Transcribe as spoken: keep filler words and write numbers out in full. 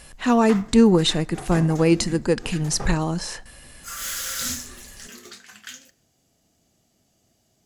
How I do wish I could find the way to the good king's palace.